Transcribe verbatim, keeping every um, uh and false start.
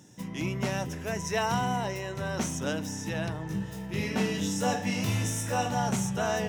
И нет хозяина совсем, и лишь записка на столе.